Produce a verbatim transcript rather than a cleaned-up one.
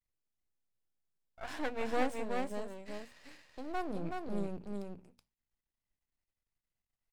没关系，没关系，没关系。那你，那你，你，